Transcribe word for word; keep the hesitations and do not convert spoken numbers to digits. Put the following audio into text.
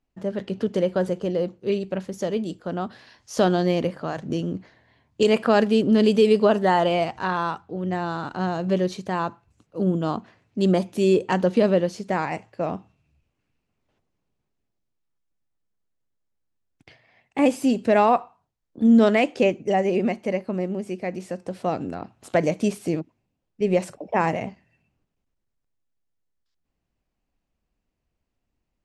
perché tutte le cose che le- i professori dicono sono nei recording. I recording non li devi guardare a una eh, velocità uno, li metti a doppia velocità, ecco. Eh sì, però non è che la devi mettere come musica di sottofondo, sbagliatissimo. Devi ascoltare.